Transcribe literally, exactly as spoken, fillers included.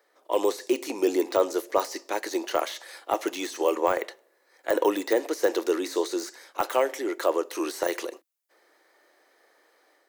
Almost eighty million tons of plastic packaging trash are produced worldwide, and only ten percent of the resources are currently recovered through recycling.